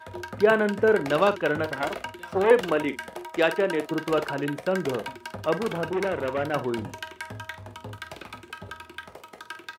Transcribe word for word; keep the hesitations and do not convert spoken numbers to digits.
त्यानंतर नवा कर्णधार शोएब मलिक त्याच्या नेतृत्वाखालील संघ अबुधाबीला रवाना होईल.